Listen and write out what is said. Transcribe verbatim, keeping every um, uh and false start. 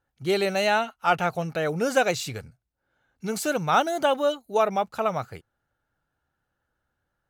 गेलेनाया आधा घन्टायावनो जागायसिगोन। नोंसोर मानो दाबो वार्म-आप खालामाखै?